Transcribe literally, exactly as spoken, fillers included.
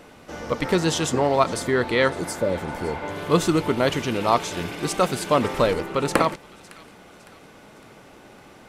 But because it's just normal atmospheric air, it's far from pure. Mostly liquid nitrogen and oxygen, this stuff is fun to play with, but it's complicated.